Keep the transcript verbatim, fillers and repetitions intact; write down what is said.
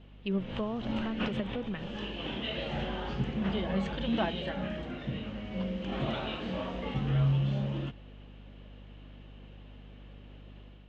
You have got to practice a good math. 이제 아이스크림도 아니잖아.